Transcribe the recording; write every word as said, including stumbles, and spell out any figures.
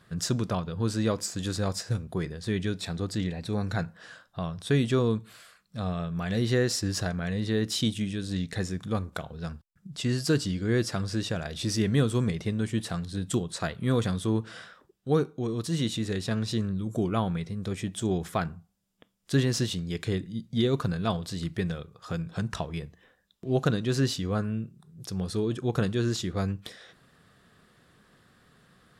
吃不到的，或是要吃就是要吃很贵的，所以就想说自己来做看看啊，所以就呃买了一些食材，买了一些器具，就是开始乱搞这样。其实这几个月尝试下来，其实也没有说每天都去尝试做菜，因为我想说我我我自己其实也相信，如果让我每天都去做饭这件事情，也可以也有可能让我自己变得很很讨厌。我可能就是喜欢怎么说，我可能就是喜欢